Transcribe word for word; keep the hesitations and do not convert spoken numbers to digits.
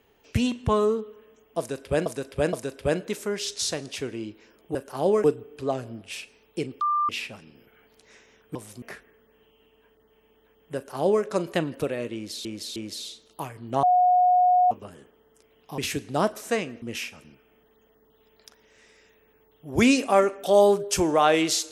people of the, twen of the, twen of the twenty-first century that our would plunge in perdition. That our contemporaries are not able. We should not think mission. We are called to rise